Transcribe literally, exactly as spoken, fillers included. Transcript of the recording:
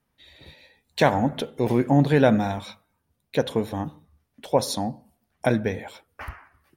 quarante rue André Lamare, quatre-vingts, trois cents, Albert